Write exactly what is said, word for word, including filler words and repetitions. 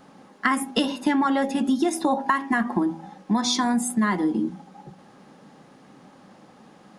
از احتمالات دیگه صحبت نکن، ما شانس نداریم.